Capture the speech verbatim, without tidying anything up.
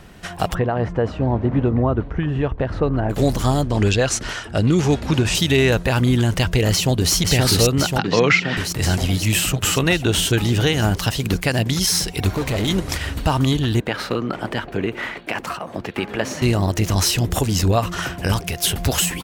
Après l'arrestation en début de mois de plusieurs personnes à Gondrin dans le Gers, un nouveau coup de filet a permis l'interpellation de six personnes à Auch, des individus soupçonnés de se livrer à un trafic de cannabis et de cocaïne. Parmi les personnes interpellées, quatre ont été placées en détention provisoire. L'enquête se poursuit.